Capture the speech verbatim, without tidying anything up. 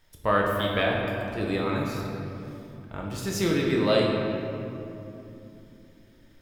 sparked feedback, completely honest, um, just to see what it'd be like